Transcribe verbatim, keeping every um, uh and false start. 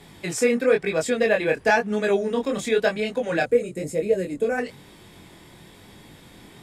El Centro de Privación de la Libertad número uno, conocido también como la Penitenciaría del Litoral,